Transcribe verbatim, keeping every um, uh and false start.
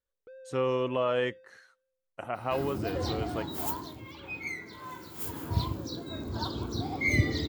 So like, how was it? So it's like.